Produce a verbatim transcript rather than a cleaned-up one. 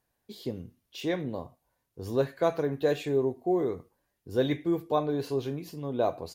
Міхін чемно, злегка тремтячою рукою заліпив панові Солженіцину ляпаса.